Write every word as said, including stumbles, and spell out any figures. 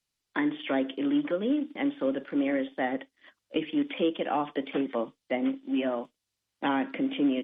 and strike illegally. And so the Premier has said, if you take it off the table, then we'll uh, continue